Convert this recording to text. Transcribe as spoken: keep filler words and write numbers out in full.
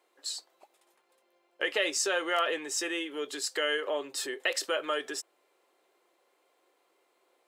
Okay, so we are in the city. We'll just go on to expert mode this